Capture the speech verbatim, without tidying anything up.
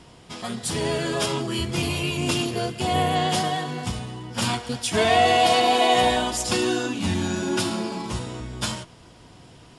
Until we meet again at the trails to you.